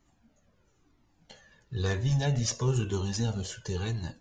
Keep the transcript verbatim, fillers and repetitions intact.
La Vina dispose de réserves souterraines.